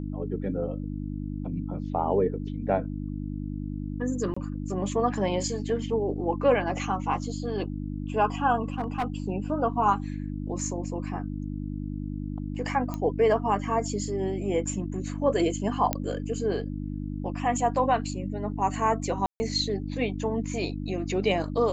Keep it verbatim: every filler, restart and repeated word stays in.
然后就变得很很乏味、很平淡。但是怎么怎么说呢？可能也是就是我我个人的看法，就是主要看看看评分的话，我搜搜看，就看口碑的话，它其实也挺不错的，也挺好的。就是我看一下豆瓣评分的话，它九号是最终季有九点二，